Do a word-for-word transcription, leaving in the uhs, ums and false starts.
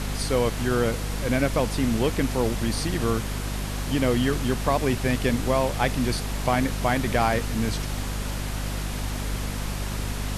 So if you're a, an N F L team looking for a receiver, you know, you're, you're probably thinking, well, I can just find find a guy in this